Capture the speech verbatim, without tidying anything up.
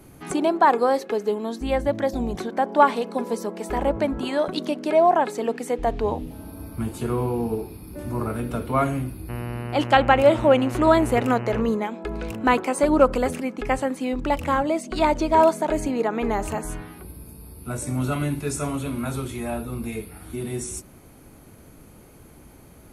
Sin embargo, después de unos días de presumir su tatuaje, confesó que está arrepentido y que quiere borrarse lo que se tatuó. Me quiero borrar el tatuaje. El calvario del joven influencer no termina. Mike aseguró que las críticas han sido implacables y ha llegado hasta recibir amenazas. Lastimosamente estamos en una sociedad donde quieres